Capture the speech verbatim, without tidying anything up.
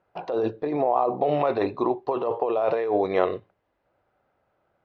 Si tratta del primo album del gruppo dopo la reunion.